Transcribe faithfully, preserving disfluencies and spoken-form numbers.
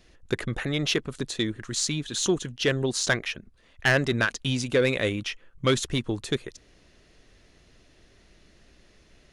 The companionship of the two had received a sort of general sanction, and in that easygoing age, most people took it